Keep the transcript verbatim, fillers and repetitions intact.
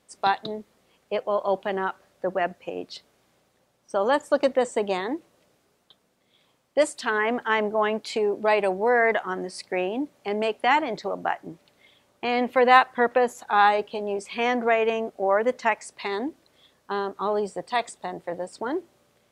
button, it will open up the web page. So let's look at this again. This time I'm going to write a word on the screen and make that into a button. And for that purpose I can use handwriting or the text pen. Um, I'll use the text pen for this one.